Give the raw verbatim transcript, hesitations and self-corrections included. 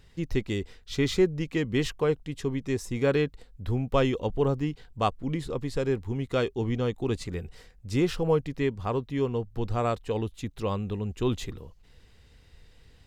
থেকে শেষের দিকে বেশ কয়েকটি ছবিতে সিগারেট, ধূমপায়ী অপরাধী বা পুলিশ অফিসারের ভূমিকায় অভিনয় করেছিলেন, যে সময়টিতে ভারতীয় নব্য ধারার চলচ্চিত্র আন্দোলন চলছিল।